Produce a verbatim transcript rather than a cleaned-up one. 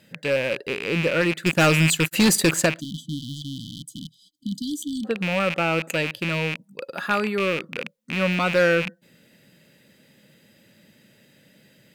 uh, in the early two thousands refused to accept the reality. Can you tell us a little bit more about, like, you know, how your your mother